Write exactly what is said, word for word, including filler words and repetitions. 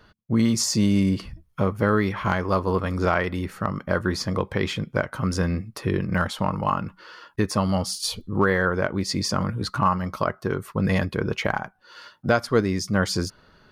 We see a very high level of anxiety from every single patient that comes in to Nurse one one. It's almost rare that we see someone who's calm and collective when they enter the chat. That's where these nurses